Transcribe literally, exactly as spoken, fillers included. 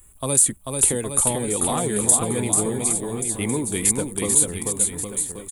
Unless you care to call me a liar in so many words, he moved a step closer.